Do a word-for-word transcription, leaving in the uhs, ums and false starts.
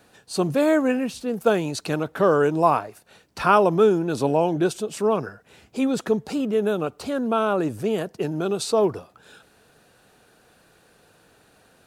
Some very interesting things can occur in life. Tyler Moon is a long-distance runner. He was competing in a ten-mile event in Minnesota.